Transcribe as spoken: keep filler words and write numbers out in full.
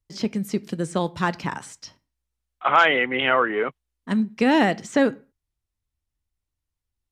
Chicken Soup for the Soul podcast. Hi, Amy. How are you? I'm good. So